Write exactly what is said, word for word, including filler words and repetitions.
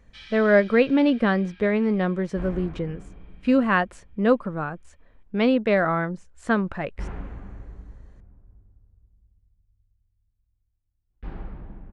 There were a great many guns bearing the numbers of the legions, few hats, no cravats, many bare arms, some pikes.